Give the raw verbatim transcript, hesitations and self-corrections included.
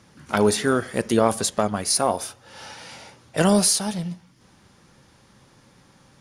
I was here at the office by myself, and all of a sudden,